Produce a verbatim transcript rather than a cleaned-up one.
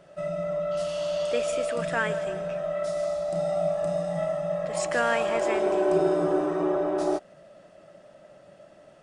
This is what I think. The sky has ended.